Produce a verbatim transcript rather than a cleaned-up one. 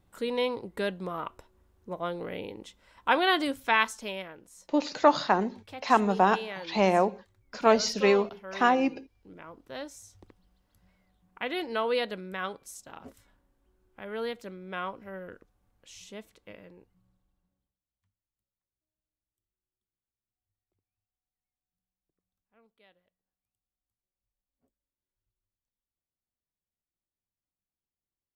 Cleaning, good mop. Long range. I'm gonna do fast hands. Pwll crochan, camfa, rhew, croesryw, caib. Mount this? I didn't know we had to mount stuff. I really have to mount her shift in. I don't get it.